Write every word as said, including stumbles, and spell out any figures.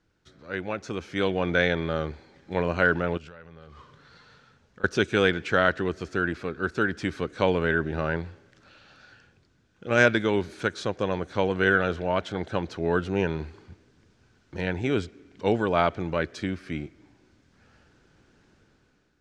I went to the field one day, and uh, one of the hired men was driving the articulated tractor with the thirty foot or thirty-two foot cultivator behind. And I had to go fix something on the cultivator, and I was watching him come towards me, and man, he was overlapping by two feet.